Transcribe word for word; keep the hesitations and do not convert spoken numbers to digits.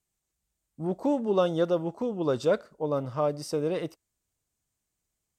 vuku bulan ya da vuku bulacak olan hadiselere etki